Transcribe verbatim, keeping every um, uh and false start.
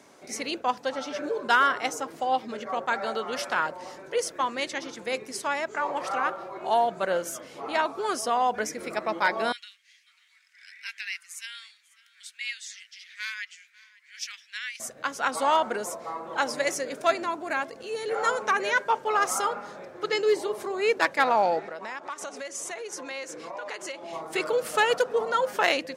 Seria importante a gente mudar essa forma de propaganda do Estado. Principalmente a gente vê que só é para mostrar obras. E algumas obras que fica propagando na televisão, nos meios de rádio, nos jornais, as, as obras, às vezes, foi inaugurado e ele não está nem a população podendo usufruir daquela obra, né? Passa às vezes seis meses. Então, quer dizer, fica um feito por não feito.